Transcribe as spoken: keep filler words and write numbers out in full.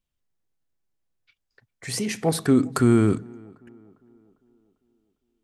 Tu sais, je pense que, que